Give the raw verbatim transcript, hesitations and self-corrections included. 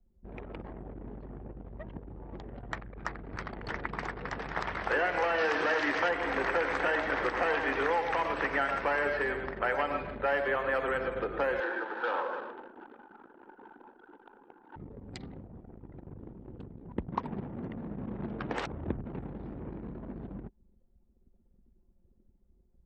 The young ladies making the presentation of the posies are all promising young players who may one day be on the other end of the posies themselves.